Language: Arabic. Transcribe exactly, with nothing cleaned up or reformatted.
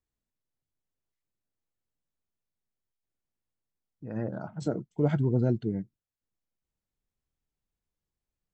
يعني حسب كل واحد وغزلته يعني.